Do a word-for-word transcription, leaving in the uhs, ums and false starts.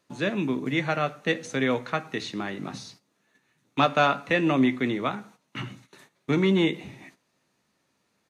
全部売り払ってそれを買ってしまいます。また天の御国は海に